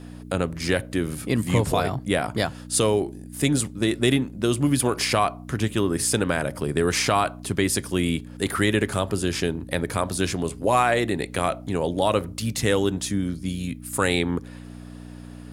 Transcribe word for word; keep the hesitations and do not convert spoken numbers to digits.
an objective in viewpoint. Profile. Yeah. Yeah. So things they, they didn't those movies weren't shot particularly cinematically. They were shot to basically they created a composition, and the composition was wide, and it got, you know, a lot of detail into the frame.